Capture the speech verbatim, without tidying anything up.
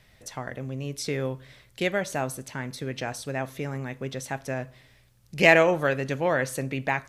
It's hard, and we need to give ourselves the time to adjust without feeling like we just have to get over the divorce and be back